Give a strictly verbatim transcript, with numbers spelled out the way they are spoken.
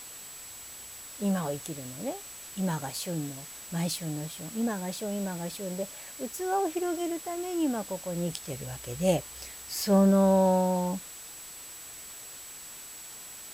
今を生きるのね。今が旬の毎春の旬、今が旬今が旬で器を広げるために今ここに生きてるわけで、その